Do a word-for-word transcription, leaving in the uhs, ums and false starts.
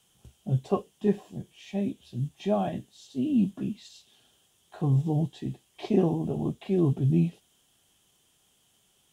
Atop different shapes of giant sea beasts cavorted, killed, and were killed beneath